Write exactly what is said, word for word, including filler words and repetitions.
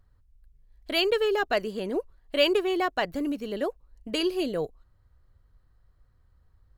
రెండువేల పదిహేను, రెండువేల పద్దెనిమిదిలలో ఢిల్లీలో